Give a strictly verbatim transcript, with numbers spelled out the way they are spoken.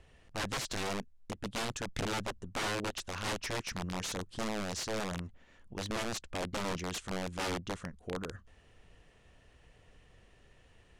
By this time it began to appear that the bill which the High Churchmen were so keenly assailing was menaced by dangers from a very different quarter.